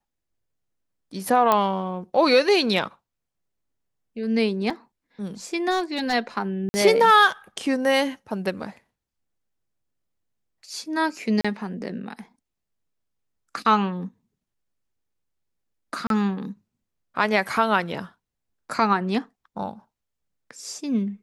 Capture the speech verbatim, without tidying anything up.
이 사람, 어, 연예인이야. 연예인이야? 응. 신하균의 반대. 신하균의 반대말. 신하균의 반대말. 강. 강. 아니야, 강 아니야. 강 아니야? 어. 신.